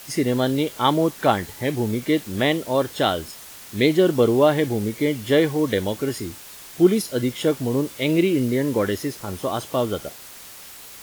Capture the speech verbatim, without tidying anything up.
सिनेमांनी Amod can't hey भुमिकेंत man or Charles, major Barua हे भुमिकेंत जय हो democracy, police अधीक्षक म्हणून एंग्री इंडियन गॉडेसेस हांचो आस्पाव जाता.